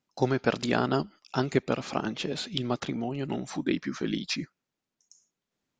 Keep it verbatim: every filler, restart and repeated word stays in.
Come per Diana, anche per Frances il matrimonio non fu dei più felici.